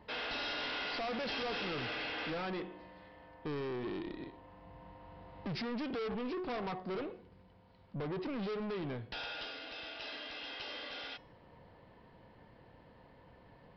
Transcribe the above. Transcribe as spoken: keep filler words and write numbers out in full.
serbest bırakmıyoruz. Yani e, üçüncü, dördüncü parmakların bagetin üzerinde yine.